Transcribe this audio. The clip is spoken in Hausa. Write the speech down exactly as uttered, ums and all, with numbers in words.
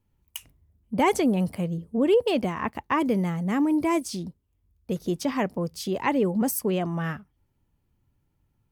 Dajin Yankari wuri ne da aka adana namun daji da ke jihar Bauchi, arewa maso yamma.